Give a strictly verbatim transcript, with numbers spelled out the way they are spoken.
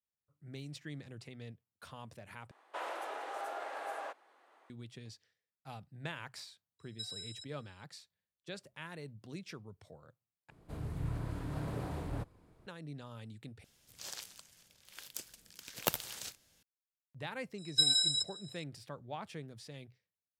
mainstream entertainment comp that happened, which is uh, Max, previously H B O Max, just added Bleacher Report. ninety-nine, you can pay. That I think is an important thing to start watching, of saying,